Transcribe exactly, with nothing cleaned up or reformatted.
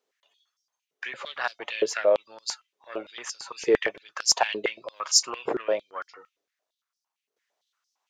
Preferred habitats are almost always associated with the standing or slow flowing water.